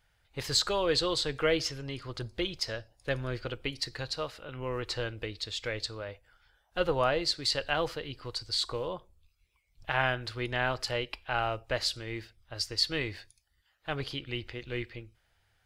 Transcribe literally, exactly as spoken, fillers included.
If the score is also greater than or equal to beta, then we've got a beta cutoff and we'll return beta straight away. Otherwise, we set alpha equal to the score, and we now take our best move as this move, and we keep loop it, looping.